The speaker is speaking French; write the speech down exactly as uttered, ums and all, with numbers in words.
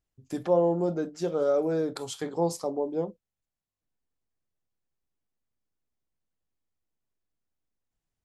T'es pas en mode à te dire, euh, ah ouais, quand je serai grand, ce sera moins bien.